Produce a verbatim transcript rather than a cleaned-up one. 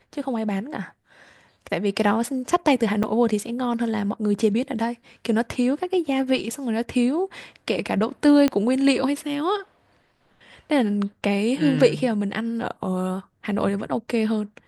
chứ không ai bán cả. Tại vì cái đó xách tay từ Hà Nội vô thì sẽ ngon hơn là mọi người chế biến ở đây. Kiểu nó thiếu các cái gia vị, xong rồi nó thiếu kể cả độ tươi của nguyên liệu hay sao á. Nên là cái hương vị Ừ. khi mà mình ăn ở Hà Nội thì vẫn ok hơn.